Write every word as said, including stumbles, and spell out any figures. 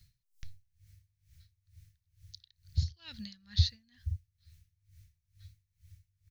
славная машина